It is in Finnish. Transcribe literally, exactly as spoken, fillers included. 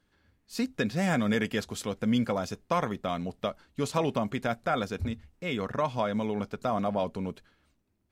Sitten sehän on eri keskustelu, että minkälaiset tarvitaan, mutta jos halutaan pitää tällaiset, niin ei ole rahaa ja mä luulen, että tämä on avautunut